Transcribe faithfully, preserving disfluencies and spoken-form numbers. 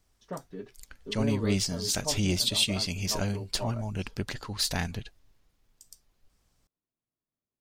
Johnny reasons that he is just using his own time-honored biblical standard.